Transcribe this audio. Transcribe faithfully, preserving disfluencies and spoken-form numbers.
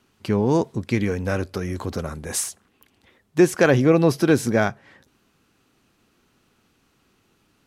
教を受けるようになるということなんです。ですから日頃のストレスが